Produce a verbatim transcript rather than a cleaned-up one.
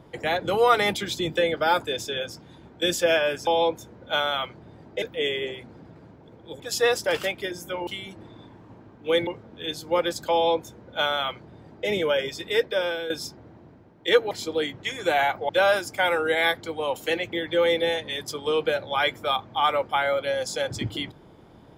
Okay. The one interesting thing about this is this has called um, a assist, I think is the key, when is what it's called. Um, anyways, it does, it will actually do that. It does kind of react a little finicky. You're doing it. It's a little bit like the autopilot in a sense. It keeps